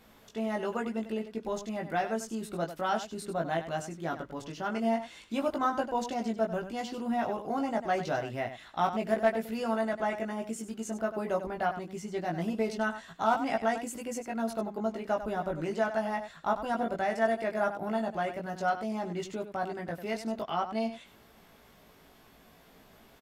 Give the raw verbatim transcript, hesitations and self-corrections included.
हैं, lower division clerk की पोस्टें हैं, ड्राइवर्स की, उसके बाद फ्राश की, उसके बाद नाइट क्लासेस की यहाँ पर पोस्टें शामिल हैं। ये वो तमाम तर पोस्टें हैं जिन पर भर्तियां शुरू हैं और ऑनलाइन अप्लाई जारी है। आपने घर बैठे फ्री ऑनलाइन अप्लाई करना है, किसी भी किस्म का कोई डॉक्यूमेंट आपने किसी जगह नहीं भेजना। आपने अप्लाई किस तरीके से करना है उसका मुकम्मल तरीका आपको यहाँ पर मिल जाता है। आपको यहाँ पर बताया जा रहा है कि अगर आप ऑनलाइन अप्लाई करना चाहते हैं मिनिस्ट्री ऑफ पार्लियामेंट अफेयर्स में, तो आपने